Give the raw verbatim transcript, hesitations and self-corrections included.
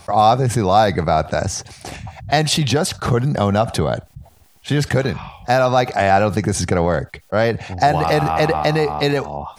obviously lying about this. And she just couldn't own up to it. She just couldn't. And I'm like, I, I don't think this is going to work. Right. And, wow. and, and, and, it, and it,